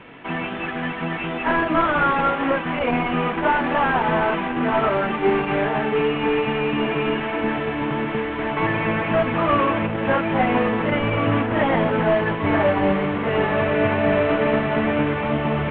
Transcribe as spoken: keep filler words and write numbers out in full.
Among the things I love so dearly, the books, the paintings, and the